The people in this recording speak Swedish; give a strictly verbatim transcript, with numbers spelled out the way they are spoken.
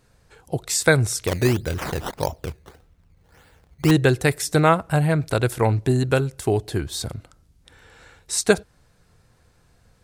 och Svenska Bibelsällskapet. Bibeltexterna är hämtade från Bibel tvåtusen. Stött